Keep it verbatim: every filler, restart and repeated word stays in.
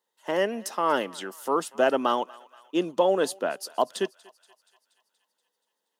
ten times your first bet amount in bonus bets, up to